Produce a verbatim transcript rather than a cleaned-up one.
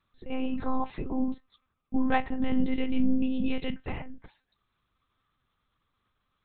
say Garfield, who recommended an immediate advance.